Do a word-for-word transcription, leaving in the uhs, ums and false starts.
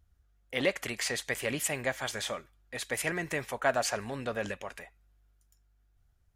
Electric se especializa en gafas de sol, especialmente enfocadas al mundo del deporte.